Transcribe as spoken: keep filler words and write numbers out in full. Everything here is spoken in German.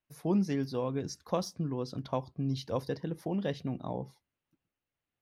Telefonseelsorge ist kostenlos und taucht nicht auf der Telefonrechnung auf.